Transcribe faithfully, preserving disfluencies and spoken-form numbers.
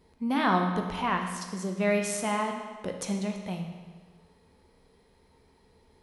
Now the past is a very sad but tender thing.